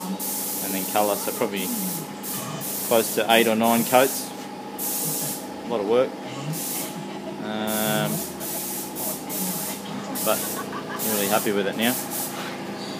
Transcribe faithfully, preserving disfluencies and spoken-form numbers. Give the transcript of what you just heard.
and then colour, so probably close to eight or nine coats. A lot of work. Um, but I'm really happy with it now.